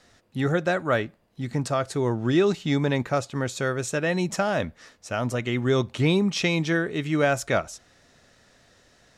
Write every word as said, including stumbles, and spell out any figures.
You heard that right. You can talk to a real human in customer service at any time. Sounds like a real game changer if you ask us.